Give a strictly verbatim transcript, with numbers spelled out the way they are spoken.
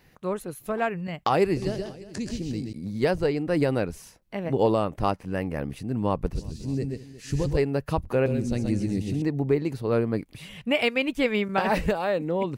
Doğru söylüyorsun. Solaryum ne? Ayrıca şimdi yaz ayında yanarız. Evet. Bu olağan tatilden gelmişindir, muhabbet açılır. Şimdi Şubat ayında kapkara bir insan geziniyor. Şimdi bu belli ki solaryuma gitmiş. Ne emeni kemiğim ben. Aynen, ne oldu?